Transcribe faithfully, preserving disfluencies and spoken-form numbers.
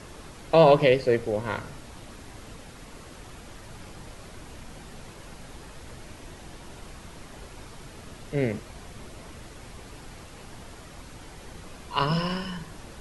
哦，OK，水果哈。嗯。啊，